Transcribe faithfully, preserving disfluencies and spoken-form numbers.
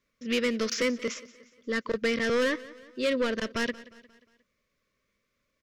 viven docentes, la cooperadora y el guardaparque.